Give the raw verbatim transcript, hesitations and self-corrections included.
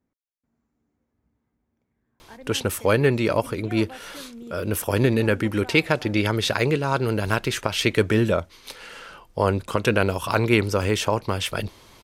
Durch eine Freundin, die auch irgendwie äh, eine Freundin in der Bibliothek hatte, die haben mich eingeladen und dann hatte ich ein paar schicke Bilder und konnte dann auch angeben, so hey, schaut mal, ich war in